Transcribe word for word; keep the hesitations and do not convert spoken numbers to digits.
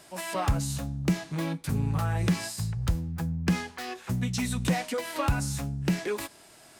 Eu faço muito mais. Me diz o que é que eu faço. Eu